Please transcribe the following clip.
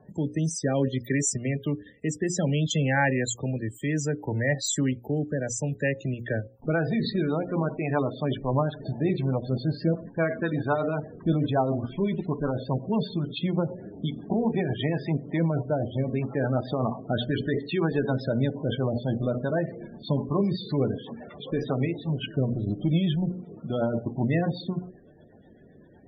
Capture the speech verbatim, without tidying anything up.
potencial de crescimento, especialmente em áreas como defesa, comércio e cooperação técnica. Brasil e Sri Lanka mantêm relações diplomáticas desde mil novecentos e sessenta, caracterizada pelo diálogo fluido, cooperação construtiva e convergência em temas da agenda internacional. As perspectivas de avançamento das relações bilaterais são promissoras, especialmente nos campos do turismo, do comércio,